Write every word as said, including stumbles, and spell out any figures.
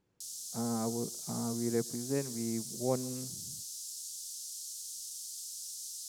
Uh, our, uh, we represent, we won